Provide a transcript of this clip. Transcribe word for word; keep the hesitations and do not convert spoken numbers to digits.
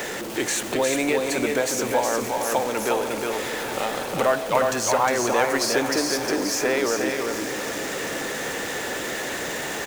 explaining it to the best of our fallen ability. Uh, but our, our, our desire with every sentence that we say or every